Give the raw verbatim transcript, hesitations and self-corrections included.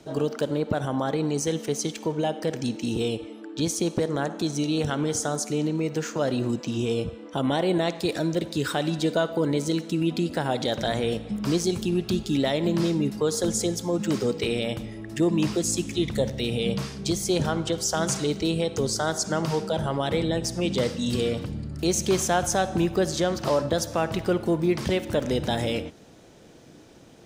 Growth करने पर हमारे नेज़ल पैसेज को ब्लॉक कर देती है, जिससे फिर नाक के ज़रिए हमें सांस लेने में दुश्वारी होती है। हमारे नाक के अंदर की खाली जगह को नेज़ल कैविटी कहा जाता है। नेज़ल कैविटी की लाइनिंग में म्यूकोसल सेल्स मौजूद होते हैं जो म्यूकस सीक्रेट करते हैं, जिससे हम जब सांस लेते हैं तो सांस नम होकर हमारे लंग्स में जाती है। इसके साथ साथ म्यूकस जर्म्स और डस्ट पार्टिकल को भी ट्रैप कर देता है।